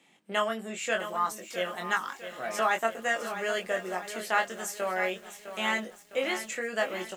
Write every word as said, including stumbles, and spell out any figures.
knowing who should have lost it to and not. Right. So I thought that that was really good. We got two sides of the story. And it is true that Rachel